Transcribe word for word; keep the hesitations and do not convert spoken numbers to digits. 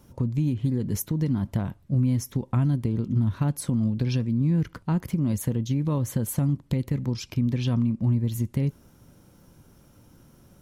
Oko dvije hiljade studenata u mjestu Annandale na Hudsonu u državi New York aktivno je sarađivao sa Sankt Peterburškim državnim univerzitetom